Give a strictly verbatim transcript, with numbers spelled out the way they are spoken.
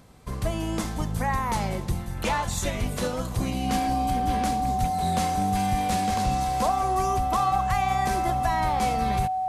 Think with pride, God save the Queen.